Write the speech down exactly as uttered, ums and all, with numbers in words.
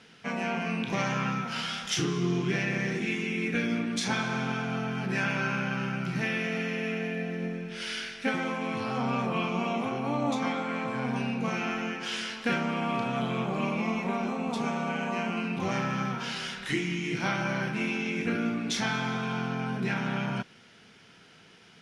주의 이름 찬양해 영광 영광 귀한 이름 찬양